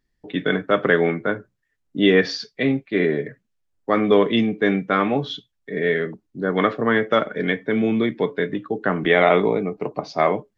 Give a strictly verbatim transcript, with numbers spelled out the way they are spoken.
poquito en esta pregunta y es en que cuando intentamos eh, de alguna forma en esta, en este mundo hipotético cambiar algo de nuestro pasado,